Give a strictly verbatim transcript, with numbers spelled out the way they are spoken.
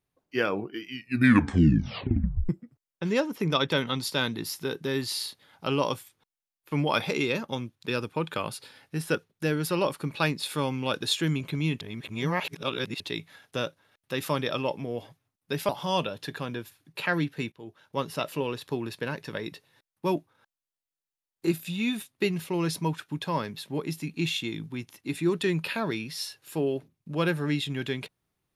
Yeah, you need a pool. And the other thing that I don't understand is that there's a lot of, from what I hear on the other podcasts, is that there is a lot of complaints from like the streaming community that they find it a lot more, they find it harder to kind of carry people once that flawless pool has been activated. Well, if you've been flawless multiple times, what is the issue with if you're doing carries for whatever reason you're doing?